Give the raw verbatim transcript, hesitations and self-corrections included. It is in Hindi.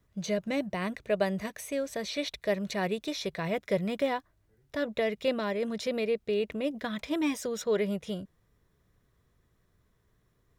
जब मैं बैंक प्रबंधक से उस अशिष्ट कर्मचारी की शिकायत करने गया तब डर के मारे मुझे मेरे पेट में गांठें महसूस हो रही थीं।